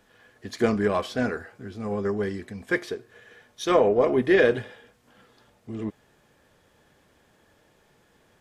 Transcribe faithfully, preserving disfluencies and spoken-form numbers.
it's going to be off center. There's no other way you can fix it. So what we did was we